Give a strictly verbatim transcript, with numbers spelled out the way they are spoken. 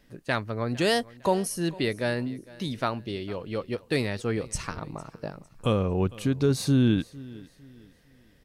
这样分工。你觉得公司别跟地方别有有有对你来说有差吗？这样？呃，我觉得是